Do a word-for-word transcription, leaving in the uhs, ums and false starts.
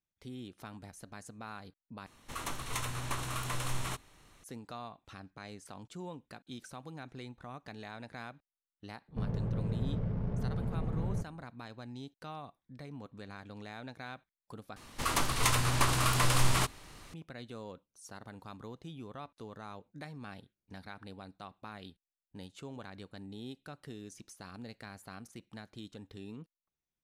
ที่ฟังแบบสบายๆบัดซึ่งก็ผ่านไปสองช่วงกับอีกสองผลงานเพลงเพราะกันแล้วนะครับและมาถึงตรงนี้สาระความรู้สำหรับบ่ายวันนี้ก็ได้หมดเวลาลงแล้วนะครับคุณผู้ฟังมีประโยชน์สารพันความรู้ที่อยู่รอบตัวเราได้ใหม่นะครับในวันต่อไปในช่วงเวลาเดียวกันนี้ก็คือ สิบสามนาฬิกาสามสิบนาทีจนถึง